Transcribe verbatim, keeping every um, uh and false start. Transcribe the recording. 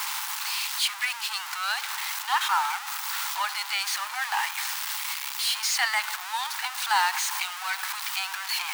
She brings him good, not harm, all the days of her life. She selects wool and flax and works with angled hands.